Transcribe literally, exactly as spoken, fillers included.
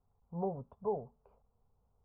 Motbok